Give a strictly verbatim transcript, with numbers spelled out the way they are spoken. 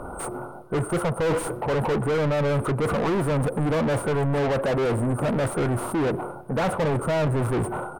There's different folks, quote-unquote, gerrymandering for different reasons, and you don't necessarily know what that is, and you can't necessarily see it. And that's one of the challenges is